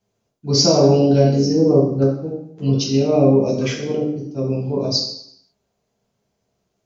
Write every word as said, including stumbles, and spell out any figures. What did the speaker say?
Gusa abunganizi be bavuga ko umukiriya wabo adashobora kwitaba ngo aswe